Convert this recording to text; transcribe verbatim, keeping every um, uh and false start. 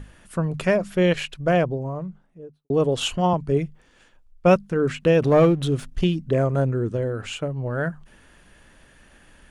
From Catfish to Babylon, it's a little swampy, but there's dead loads of peat down under there somewhere.